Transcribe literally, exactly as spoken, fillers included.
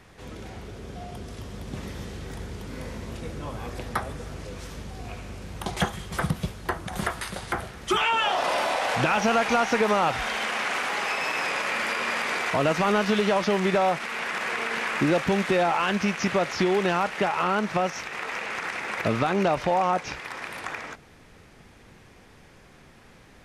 Das hat er klasse gemacht. Und das war natürlich auch schon wieder dieser Punkt der Antizipation. Er hat geahnt, was Wang davor hat.